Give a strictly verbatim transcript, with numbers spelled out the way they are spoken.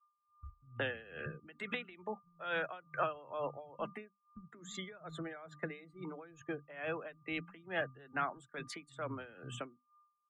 Øh, men det blev limbo, øh, og, og, og, og, og det du siger, og som jeg også kan læse i Nordjyske, er jo, at det er primært navnets kvalitet, som, øh, som